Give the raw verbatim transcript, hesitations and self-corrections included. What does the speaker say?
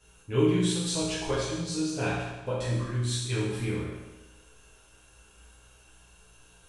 No use of such questions as that, but to produce ill feeling.